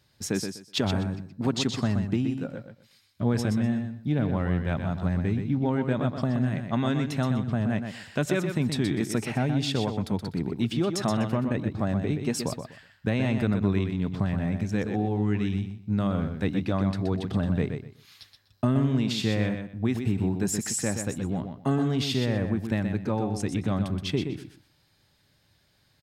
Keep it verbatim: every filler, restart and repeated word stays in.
says, Joe, what's your plan B, though? I always say, man, you don't worry about my plan B. You worry about my plan A. I'm only telling you plan A. That's the other thing too. It's like how you show up and talk to people. If you're telling everyone about your plan B, guess what? They ain't going to believe in your plan A because they already know that you're going towards your plan B. Only share with people the success that you want. Only share with them the goals that you're going to achieve.